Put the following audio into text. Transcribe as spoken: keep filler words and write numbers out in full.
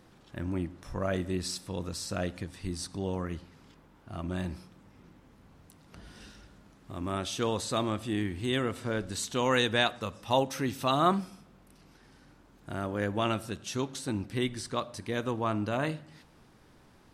And we pray this for the sake of his glory. Amen. I'm uh, sure some of you here have heard the story about the poultry farm, uh, where one of the chooks and pigs got together one day